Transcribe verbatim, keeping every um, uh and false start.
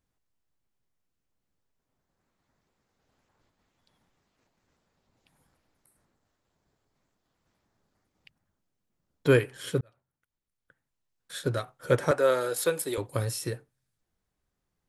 对，是的，是的，和他的孙子有关系。